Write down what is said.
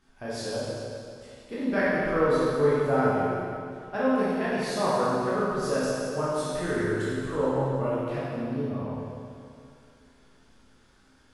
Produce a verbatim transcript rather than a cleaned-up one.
I said. Getting back to pearls of great value, I don't think any sovereign ever possessed one superior to the pearl owned by Captain Nemo.